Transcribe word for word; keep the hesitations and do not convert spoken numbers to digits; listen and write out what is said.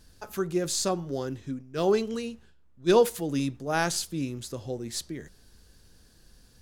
not forgive someone who knowingly, willfully blasphemes the Holy Spirit.